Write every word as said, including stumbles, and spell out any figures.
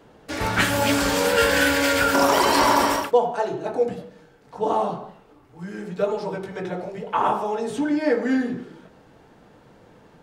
Bon, allez, la combi. Quoi? Oui, évidemment, j'aurais pu mettre la combi avant les souliers, oui.